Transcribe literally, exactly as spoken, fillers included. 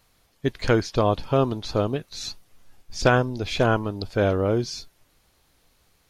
It co-starred Herman's Hermits, Sam the Sham and the Pharaohs.